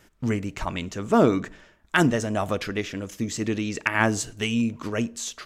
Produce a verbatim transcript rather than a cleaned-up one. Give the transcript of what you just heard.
really come into vogue. And there's another tradition of Thucydides as the great